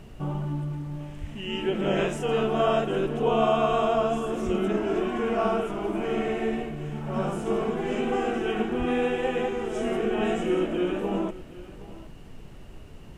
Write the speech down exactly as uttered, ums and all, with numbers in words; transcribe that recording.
Il restera de toi ce que tu as trouvé, car son image est sur les yeux de ton